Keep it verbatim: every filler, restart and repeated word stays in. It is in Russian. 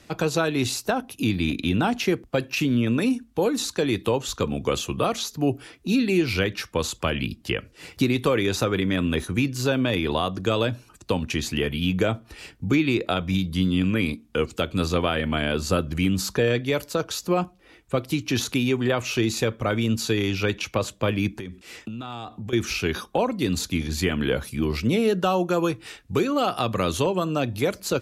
оказались так или иначе подчинены польско-литовскому государству или Жечпосполите. Территория современных Видземе и Латгале, в том числе Рига, были объединены в так называемое Задвинское герцогство, фактически являвшееся провинцией Жечпосполиты. На бывших орденских землях южнее Даугавы было образовано герцогство